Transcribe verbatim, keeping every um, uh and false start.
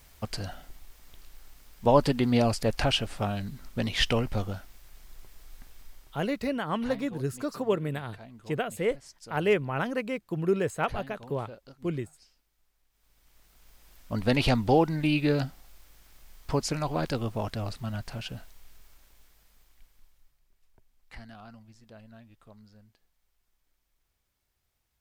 Worte. Worte, die mir aus der Tasche fallen, wenn ich stolpere. आले ठेन आम लगिद risk खबर मेना चेदा से आले मांग रेगे कुमड़ुले साब आकात कोआ police. Und wenn ich am Boden liege, purzeln noch weitere Worte aus meiner Tasche. Keine Ahnung, wie sie da hineingekommen sind.